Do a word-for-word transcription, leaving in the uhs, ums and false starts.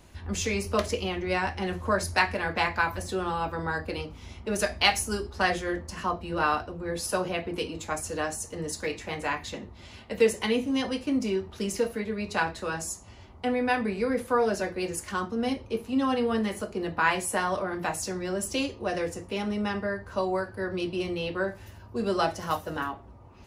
I'm sure you spoke to Andrea, and of course Beck in our back office doing all of our marketing. It was our absolute pleasure to help you out. We're so happy that you trusted us in this great transaction. If there's anything that we can do, please feel free to reach out to us. And remember, your referral is our greatest compliment. If you know anyone that's looking to buy, sell, or invest in real estate, whether it's a family member, coworker, maybe a neighbor, we would love to help them out.